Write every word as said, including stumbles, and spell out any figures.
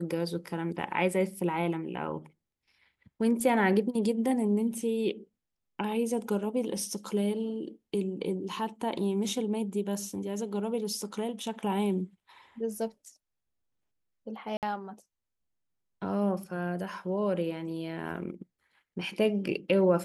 الجواز والكلام ده، عايزة ألف في العالم الأول. وانتي أنا عاجبني جدا إن انتي عايزة تجربي الاستقلال ال ال حتى يعني مش المادي بس، انتي عايزة تجربي الاستقلال بشكل عام. بالظبط، في الحياة عامة. اه فده حوار يعني، آم، محتاج قوة